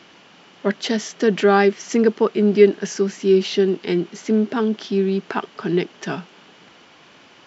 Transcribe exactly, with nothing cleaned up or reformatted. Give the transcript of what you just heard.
Rochester Drive Singapore Indian Association and Simpang Kiri Park Connector